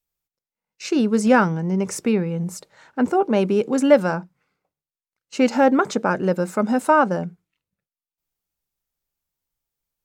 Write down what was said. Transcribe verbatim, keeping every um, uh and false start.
She was young and inexperienced, and thought maybe it was liver. She had heard much about liver from her father.